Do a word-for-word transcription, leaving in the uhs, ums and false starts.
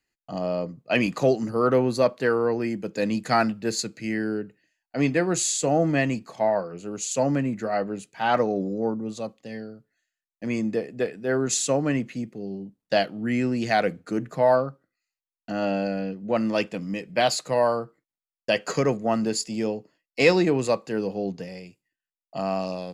Um, I mean, Colton Herta was up there early, but then he kind of disappeared. I mean, there were so many cars. There were so many drivers. Pato O'Ward was up there. I mean, th- th- there were so many people that really had a good car. Uh, won like the mi- best car that could have won this deal. Alia was up there the whole day. Uh,